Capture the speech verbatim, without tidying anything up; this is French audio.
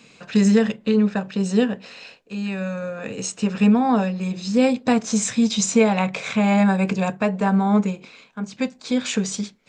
plaisir et nous faire plaisir. Et, euh, et c'était vraiment euh, les vieilles pâtisseries, tu sais, à la crème, avec de la pâte d'amande et un petit peu de kirsch aussi.